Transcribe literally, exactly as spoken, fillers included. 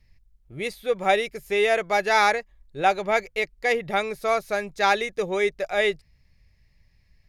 विश्व भरिक शेयर बजार लगभग एकहि ढङ्गसँ सञ्चालित होइत अछि।